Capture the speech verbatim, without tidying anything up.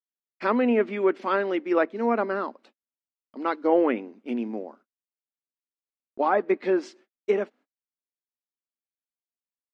How many of you would finally be like, you know what, I'm out. I'm not going anymore. Why? Because it affects